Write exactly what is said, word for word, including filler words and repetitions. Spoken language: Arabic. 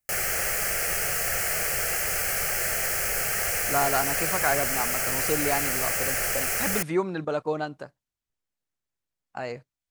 لا لا انا كيفك عجبني عامه، وصل لي يعني اللقطه اللي انت بتتكلم. بتحب الفيو من البلكونه انت؟ ايوه.